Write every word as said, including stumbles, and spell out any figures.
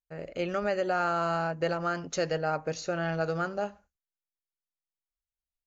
Eh, e il nome della, della man- cioè della persona nella domanda?